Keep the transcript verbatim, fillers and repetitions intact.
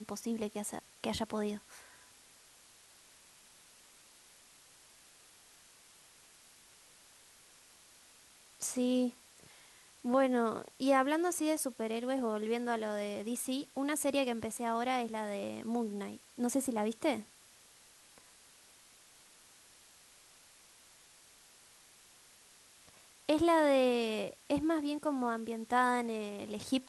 imposible que, hace, que haya podido. Sí, bueno, y hablando así de superhéroes, volviendo a lo de D C, una serie que empecé ahora es la de Moon Knight. No sé si la viste. Es la de... Es más bien como ambientada en el Egipto